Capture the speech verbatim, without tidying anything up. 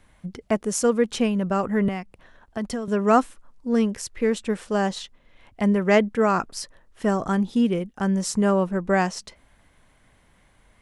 at the silver chain about her neck until the rough links pierced her flesh and the red drops fell unheeded on the snow of her breast.